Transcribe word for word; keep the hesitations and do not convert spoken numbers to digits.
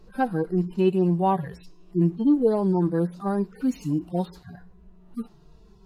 cover in Canadian waters, and blue whale numbers are increasing elsewhere.